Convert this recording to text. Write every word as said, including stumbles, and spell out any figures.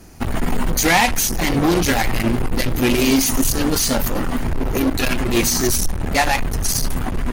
Drax and Moondragon that released the Silver Surfer in turn releases Galactus.